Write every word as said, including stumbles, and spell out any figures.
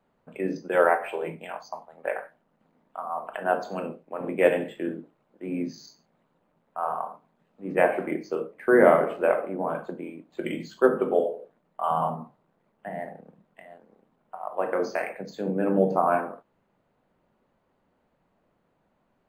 is there actually, you know, something there? Um, and that's when, when we get into these um, these attributes of triage that you want it to be to be scriptable um, and and uh, like I was saying, consume minimal time.